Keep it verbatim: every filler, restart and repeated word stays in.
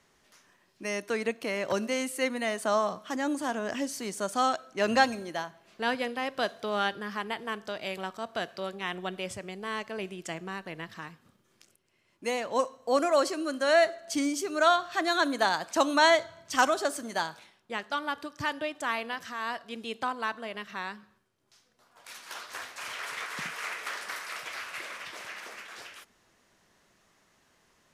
네, 또 이렇게 원데이 세미나에서 한영사를 할 수 있어서 영광입니다. แล้วยังได้เปิดตัวนะคะแนะนำตัวเองแล้วก็เปิดตัวงาน One Day Seminar ก็เลยดีใจมากเลยนะคะ 네, 오, 오늘 오신 분들 진심으로 환영합니다. 정말 잘 오셨습니다. อยากต้อนรับทุกท่านด้วยใจนะคะยินดีต้อนรับเลยนะคะ